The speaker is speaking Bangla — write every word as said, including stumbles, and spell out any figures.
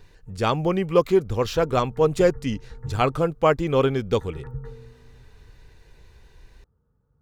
জামবনি ব্লকের ধড়সা গ্রাম পঞ্চায়েতটি ঝাড়খণ্ড পার্টি নরেনের দখলে